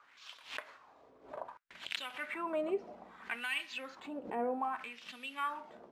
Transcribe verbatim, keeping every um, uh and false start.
So after a few minutes, a nice roasting aroma is coming out.